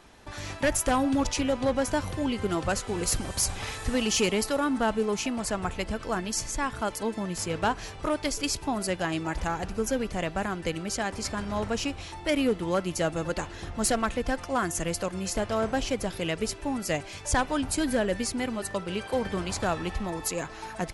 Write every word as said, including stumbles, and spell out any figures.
რაც დაუმორჩილებლობას და ხულიგნობას გულისხმობს. თბილისში რესტორან ბაბილოში მოსამართლეთა კლანის საახალწლო ღონისძიება პროტესტის ფონზე გაიმართა. ადგილზე ვითარება რამდენიმე საათის განმავლობაში პერიოდულად იძაბებოდა. მოსამართლეთა კლანს რესტორნის დატოვება შეძახილების ფონზე საპოლიციო ძალების მიერ მოწყობილი კორდონის გავლით მოუწია.